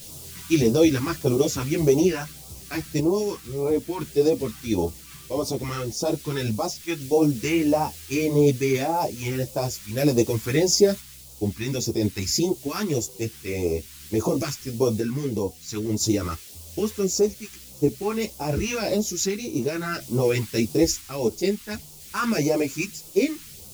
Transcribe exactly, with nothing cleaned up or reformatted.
y les doy la más calurosa bienvenida a este nuevo reporte deportivo. Vamos a comenzar con el básquetbol de la N B A y en estas finales de conferencia, cumpliendo setenta y cinco años de este mejor básquetbol del mundo, según se llama. Boston Celtics se pone arriba en su serie y gana noventa y tres a ochenta a Miami Heat en